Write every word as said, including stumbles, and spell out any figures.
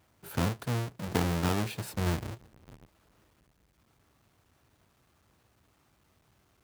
Falcon then nourishes Maggie.